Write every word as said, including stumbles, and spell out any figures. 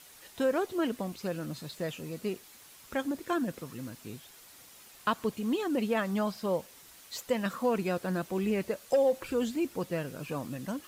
Το ερώτημα λοιπόν που θέλω να σας θέσω, γιατί πραγματικά με προβληματίζει. Από τη μία μεριά νιώθω στεναχώρια όταν απολύεται οποιοσδήποτε εργαζόμενος,